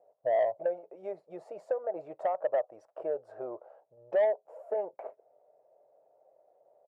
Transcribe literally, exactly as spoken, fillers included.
Well, you know, you, you see so many, you talk about these kids who don't think